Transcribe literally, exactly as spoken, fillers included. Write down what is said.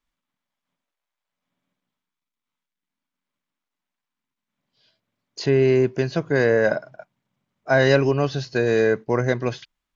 Sí, pienso que hay algunos, este, por ejemplo,